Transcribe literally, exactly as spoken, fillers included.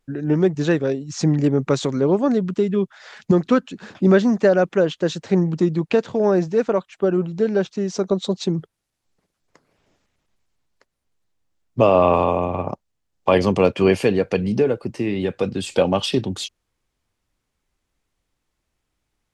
Le, le mec, déjà, il va, il s'est il est même pas sûr de les revendre, les bouteilles d'eau. Donc, toi, tu, imagine, tu es à la plage, tu achèterais une bouteille d'eau quatre euros en S D F alors que tu peux aller au Lidl l'acheter cinquante centimes. Bah, par exemple, à la Tour Eiffel, il n'y a pas de Lidl à côté, il n'y a pas de supermarché. Donc, si